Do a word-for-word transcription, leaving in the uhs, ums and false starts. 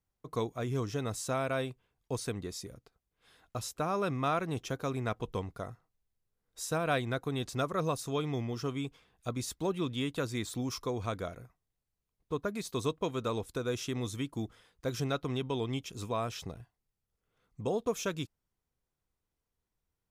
rokov a jeho žena Sáraj osemdesiat. A stále márne čakali na potomka. Sáraj nakoniec navrhla svojmu mužovi, aby splodil dieťa s jej slúžkou Hagar. To takisto zodpovedalo vtedajšiemu zvyku, takže na tom nebolo nič zvláštne. Bol to však ich